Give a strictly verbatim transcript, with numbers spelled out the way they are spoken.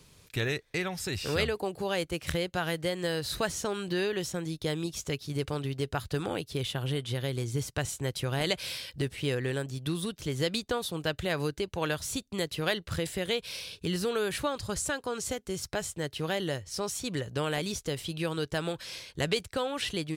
qu'elle est élancée. Oui, le concours a été créé par Eden soixante-deux, le syndicat mixte qui dépend du département et qui est chargé de gérer les espaces naturels. Depuis le lundi douze août, les habitants sont appelés à voter pour leur site naturel préféré. Ils ont le choix entre cinquante-sept espaces naturels sensibles. Dans la liste figurent notamment la baie de Canche, les dunes